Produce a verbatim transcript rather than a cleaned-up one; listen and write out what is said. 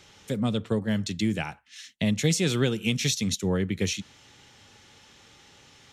Fit Mother program to do that. And Tracy has a really interesting story because she